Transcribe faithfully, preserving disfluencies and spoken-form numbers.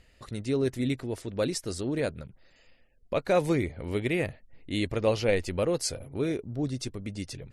не делает великого футболиста заурядным. Пока вы в игре и продолжаете бороться, вы будете победителем.